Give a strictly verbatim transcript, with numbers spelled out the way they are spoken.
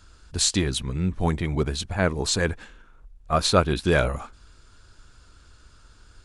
The steersman, pointing with his paddle, said, "Our sight is there."